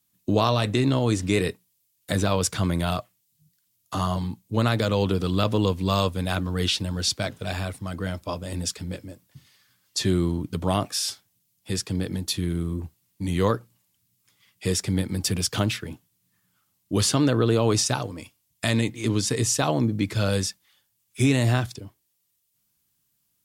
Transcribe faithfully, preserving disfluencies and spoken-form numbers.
while I didn't always get it as I was coming up, um, when I got older, the level of love and admiration and respect that I had for my grandfather and his commitment to the Bronx, his commitment to New York, his commitment to this country was something that really always sat with me. And it, it was it sat with me because he didn't have to.